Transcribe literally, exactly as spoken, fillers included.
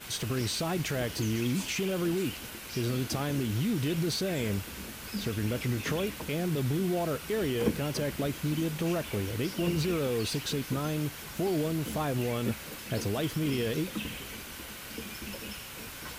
to bring Sidetrack to you each and every week. Isn't it time that you did the same? Serving Metro Detroit and the Blue Water area, contact Life Media directly at eight one zero, six eight nine, four one five one. That's Life Media eight